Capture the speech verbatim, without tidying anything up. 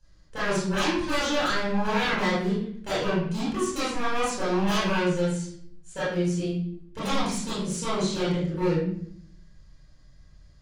There is one pleasure I am more, Maggie, that your deepest dismalice will never exist, said Lucy, beginning to speak as soon as she entered the room.